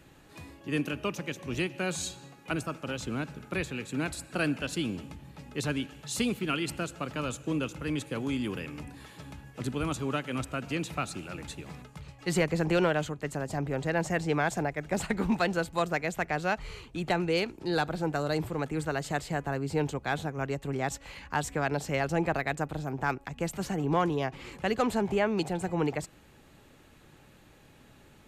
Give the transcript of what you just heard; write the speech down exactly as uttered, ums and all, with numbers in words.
I d'entre tots aquests projectes han estat preseleccionats trenta-cinc, és a dir, cinc finalistes per cadascun dels premis que avui lliurem. Els hi podem assegurar que no ha estat gens fàcil l'elecció. Sí, sí, el que sentiu no era el sorteig de la Champions, eren Sergi Mas, en aquest cas el companys d'esports d'aquesta casa, i també la presentadora d'informatius de la xarxa de televisions locals, la Glòria Trullàs, els que van ser els encarregats de presentar aquesta cerimònia. Tal com sentíem, mitjans de comunicació